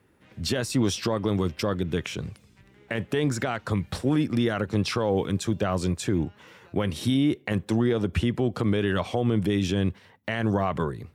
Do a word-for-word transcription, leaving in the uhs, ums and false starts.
Jesse was struggling with drug addiction. And things got completely out of control in two thousand two when he and three other people committed a home invasion and robbery.